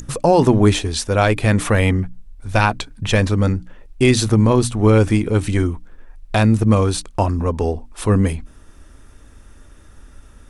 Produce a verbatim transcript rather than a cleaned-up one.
Of all the wishes that I can frame, that, gentlemen, is the most worthy of you, and the most honourable for me.